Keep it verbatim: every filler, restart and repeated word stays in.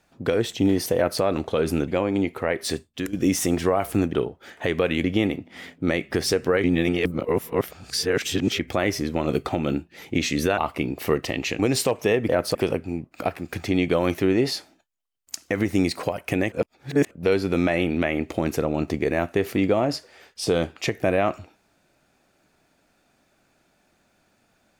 Ghost, you need to stay outside. I'm closing the going in your crate. So do these things right from the middle. Hey, buddy, you're beginning. Make a separation or, or certain place is one of the common issues. That asking for attention. I'm going to stop there outside because I can I can continue going through this. Everything is quite connected. Those are the main main points that I want to get out there for you guys. So check that out.